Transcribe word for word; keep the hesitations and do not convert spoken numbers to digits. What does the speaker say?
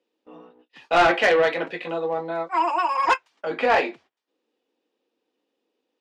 Uh, okay, we're going to pick another one now. Okay.